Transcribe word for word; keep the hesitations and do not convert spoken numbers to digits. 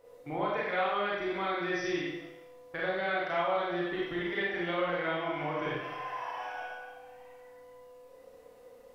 మోతే గ్రామమే తీర్మానం చేసి తెలంగాణ కావాలని చెప్పి పిడికిలెత్తి నిలబడే గ్రామం మోతే.